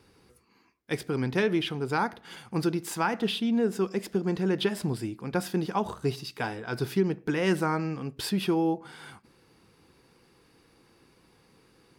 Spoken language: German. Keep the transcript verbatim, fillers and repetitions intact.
experimentell, wie ich schon gesagt. Und so die zweite Schiene, so experimentelle Jazzmusik. Und das finde ich auch richtig geil. Also viel mit Bläsern und Psycho.